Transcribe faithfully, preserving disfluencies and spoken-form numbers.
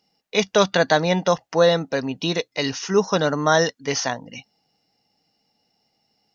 Estos tratamientos pueden permitir el flujo normal de sangre.